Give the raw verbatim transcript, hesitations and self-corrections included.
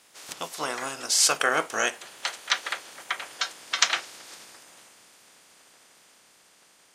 Hopefully I line this sucker up right.